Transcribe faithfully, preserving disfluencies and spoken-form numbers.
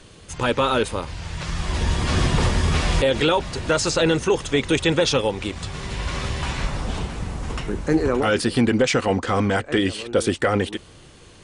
Piper Alpha. Er glaubt, dass es einen Fluchtweg durch den Wäscheraum gibt. Als ich in den Wäscheraum kam, merkte ich, dass ich gar nicht